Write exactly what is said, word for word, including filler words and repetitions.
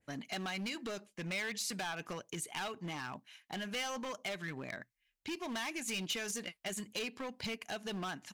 And my new book, The Marriage Sabbatical, is out now and available everywhere. People magazine chose it as an April pick of the month.